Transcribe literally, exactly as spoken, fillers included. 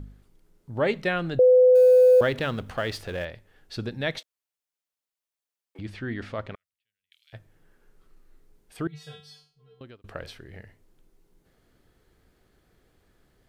Write down the write down the price today, so that next you threw your fucking away. Three cents. Let me look at the price for you here.